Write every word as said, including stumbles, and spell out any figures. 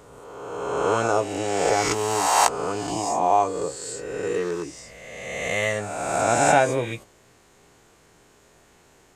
one of the Japanese songs they released. And that's what we